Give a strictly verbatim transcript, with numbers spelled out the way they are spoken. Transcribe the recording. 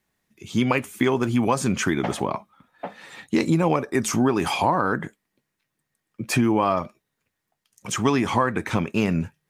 he might feel that he wasn't treated as well. Yeah, you know what? It's really hard to uh, it's really hard to come in